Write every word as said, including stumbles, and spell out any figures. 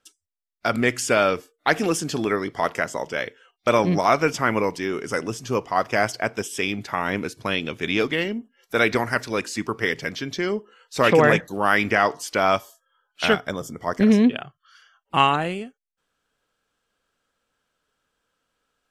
a mix of, I can listen to literally podcasts all day, but a mm. lot of the time what I'll do is I listen to a podcast at the same time as playing a video game that I don't have to like super pay attention to. So sure. I can like grind out stuff sure. uh, and listen to podcasts. Mm-hmm. Yeah. I